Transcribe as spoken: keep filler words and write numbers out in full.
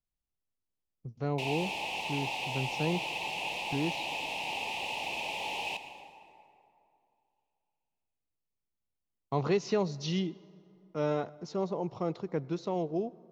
vingt euros plus vingt-cinq plus En vrai, si on se dit, euh, si on, on prend un truc à deux cents euros,